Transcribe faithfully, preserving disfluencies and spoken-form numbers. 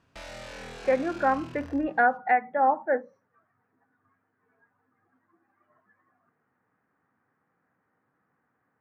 Can you come pick me up at the office?